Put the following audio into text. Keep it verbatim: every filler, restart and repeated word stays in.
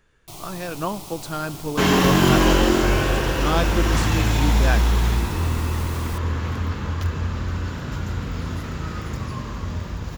I had an awful time pulling you up that way. I couldn't stick you back.